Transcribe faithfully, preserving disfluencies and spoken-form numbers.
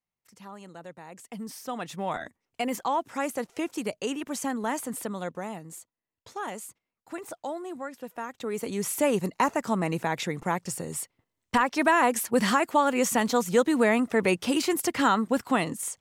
Italian leather bags, and so much more. And is all priced at fifty to eighty percent less than similar brands. Plus, Quince only works with factories that use safe and ethical manufacturing practices. Pack your bags with high-quality essentials you'll be wearing for vacations to come with Quince.